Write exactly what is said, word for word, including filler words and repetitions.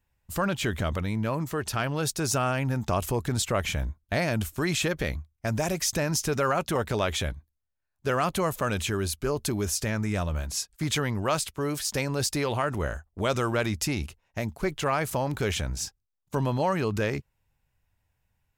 Furniture company known for timeless design and thoughtful construction, and free shipping, and that extends to their outdoor collection. Their outdoor furniture is built to withstand the elements, featuring rust-proof stainless steel hardware, weather-ready teak, and quick-dry foam cushions. For Memorial Day,